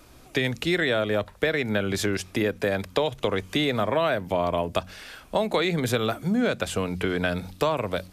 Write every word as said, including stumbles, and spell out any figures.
Kirjailija perinnöllisyystieteen tohtori Tiina Raevaaralta. Onko ihmisellä myötäsyntyinen tarve